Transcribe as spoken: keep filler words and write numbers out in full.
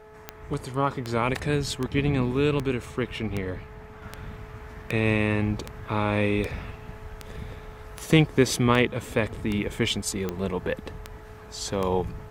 With the Rock Exoticas, we're getting a little bit of friction here. And I think this might affect the efficiency a little bit. So